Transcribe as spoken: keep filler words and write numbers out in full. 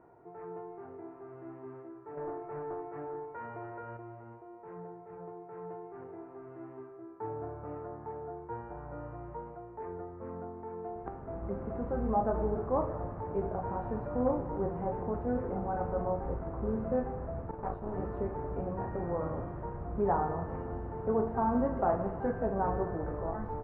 Instituto di Moda Vulco is a fashion school with headquarters in one of the most exclusive fashion districts in the world, Milano. It was founded by Mister Fernando Vulco.